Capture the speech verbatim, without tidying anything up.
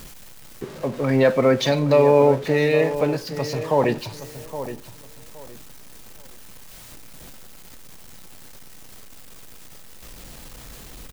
Y aprovechando, que, ¿cuál es tu pasaje favorito?